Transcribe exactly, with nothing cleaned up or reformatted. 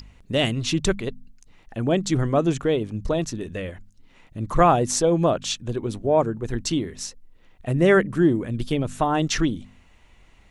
Then she took it, and went to her mother's grave and planted it there, and cried so much that it was watered with her tears. And there it grew and became a fine tree.